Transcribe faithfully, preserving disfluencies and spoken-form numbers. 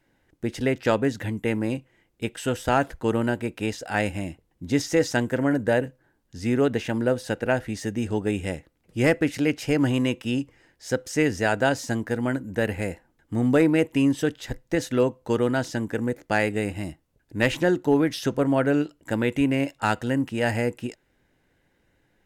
पिछले चौबीस घंटे में एक सौ सात कोरोना के केस आए हैं, जिससे संक्रमण दर जीरो दशमलव सत्रह फीसदी हो गई है। यह पिछले छः महीने की सबसे ज़्यादा संक्रमण दर है। मुंबई में तीन सौ छत्तीस लोग कोरोना संक्रमित पाए गए हैं। National Covid super model committee ने आकलन किया है कि